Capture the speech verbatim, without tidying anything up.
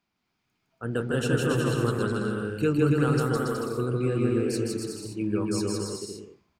Under pressure from his mother, Gilbert transferred to Columbia University, New York City.